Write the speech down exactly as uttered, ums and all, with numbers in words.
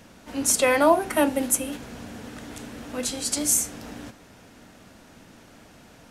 external recumbency, which is just